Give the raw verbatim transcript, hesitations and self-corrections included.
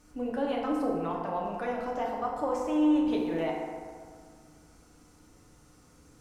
มึงก็เรียนต้องสูงเนาะแต่ว่ามึงก็ยังเข้าใจคำว่า cozy ผิดอยู่แหละ